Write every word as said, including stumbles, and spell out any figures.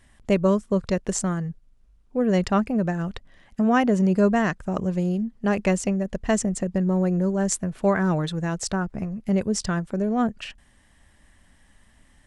They both looked at the sun. What are they talking about? And why doesn't he go back, thought Levine, not guessing that the peasants had been mowing no less than four hours without stopping, and it was time for their lunch.